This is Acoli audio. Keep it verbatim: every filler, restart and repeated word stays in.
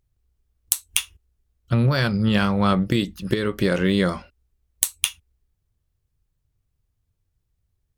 Angwen nyango abic bedo pyera aryo.